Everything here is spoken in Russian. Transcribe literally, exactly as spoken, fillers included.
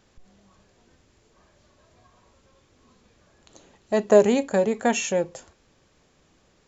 это рико рикошет